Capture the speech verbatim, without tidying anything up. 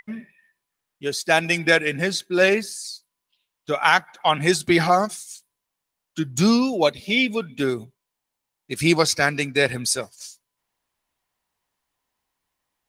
You're standing there in His place to act on His behalf, to do what He would do if He was standing there Himself.